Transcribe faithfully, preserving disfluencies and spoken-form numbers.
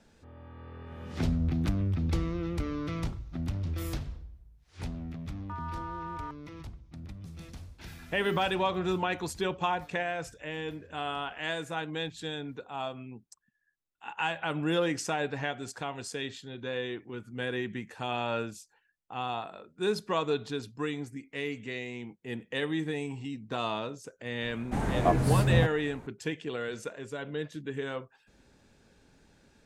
Hey, everybody. Welcome to the Michael Steele Podcast. And uh, as I mentioned, um, I, I'm really excited to have this conversation today with Mehdi because uh, this brother just brings the A game in everything he does. And, and in one area in particular, as, as I mentioned to him,